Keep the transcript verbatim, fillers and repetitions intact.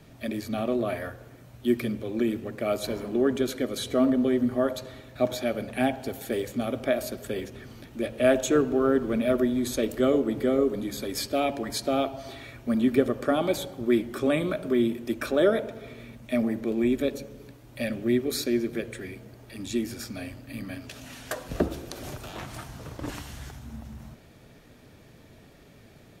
and he's not a liar. You can believe what God says. And Lord, just give us strong and believing hearts. Help us have an active faith, not a passive faith. That at your word, whenever you say go, we go. When you say stop, we stop. When you give a promise, we claim it, we declare it, and we believe it, and we will see the victory. In Jesus' name, amen.